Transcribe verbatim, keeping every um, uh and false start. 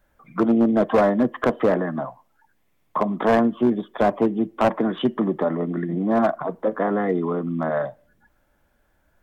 ግንኙነቱ አይነት ከፍ ያለ ነው comprehensive strategic partnership ይሉታል በእንግሊዝኛ አጠቃላይ ወይም